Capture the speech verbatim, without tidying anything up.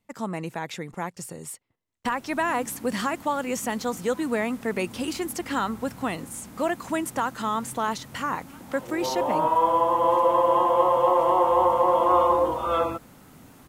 ethical manufacturing practices. Pack your bags with high-quality essentials you'll be wearing for vacations to come with Quince. Go to quince.com slash pack for free shipping.